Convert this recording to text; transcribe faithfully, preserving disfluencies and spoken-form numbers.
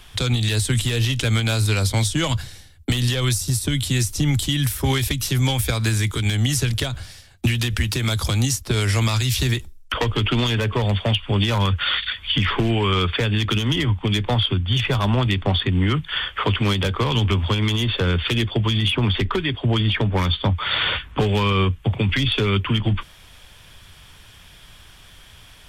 Il y a ceux qui agitent la menace de la censure, mais il y a aussi ceux qui estiment qu'il faut effectivement faire des économies. C'est le cas du député macroniste Jean-Marie Fievé. Je crois que tout le monde est d'accord en France pour dire qu'il faut faire des économies ou qu'on dépense différemment, dépenser mieux. Je crois que tout le monde est d'accord. Donc le Premier ministre fait des propositions, mais c'est que des propositions pour l'instant, pour, pour qu'on puisse, tous les groupes